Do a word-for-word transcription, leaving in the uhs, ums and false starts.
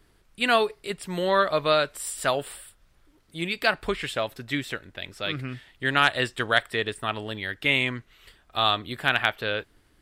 you know, it's more of a self, you, you got to push yourself to do certain things. Like, mm-hmm. you're not as directed. It's not a linear game. Um, you kind of have to